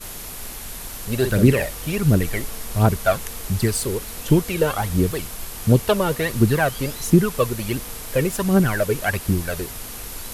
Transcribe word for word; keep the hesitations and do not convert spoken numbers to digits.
இது தவிர கீர்மலைகள், பார்டா, ஜெசோர், சோட்டிலா ஆகியவை மொத்தமாக குஜராத்தின் சிறு பகுதியில் கணிசமான அளவை அடக்கியுள்ளது.